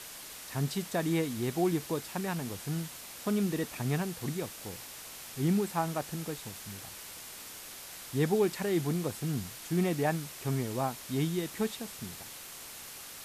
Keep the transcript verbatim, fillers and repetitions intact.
잔치 자리에 예복을 입고 참여하는 것은 손님들의 당연한 도리였고 의무사항 같은 것이었습니다. 예복을 차려입은 것은 주인에 대한 경외와 예의의 표시였습니다.